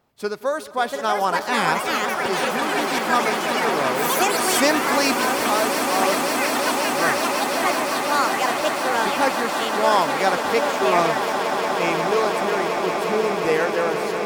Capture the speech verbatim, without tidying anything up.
So the first question so the first I want to ask is, do you become a hero simply, simply because of strength? Because you're strong. You got a picture of a military platoon there. There are